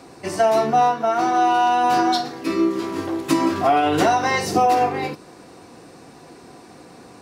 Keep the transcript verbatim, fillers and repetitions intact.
It's on my mind. Our love is for